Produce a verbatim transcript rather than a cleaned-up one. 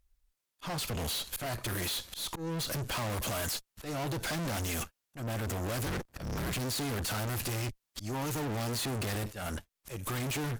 Hospitals, factories, schools, and power plants, they all depend on you. No matter the weather, emergency, or time of day, you're the ones who get it done. At Grainger,